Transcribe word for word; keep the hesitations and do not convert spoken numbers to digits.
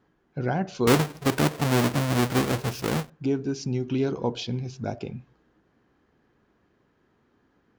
Radford, the top American military officer, gave this nuclear option his backing.